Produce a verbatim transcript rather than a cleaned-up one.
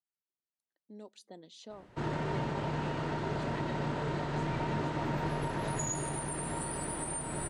No obstant això,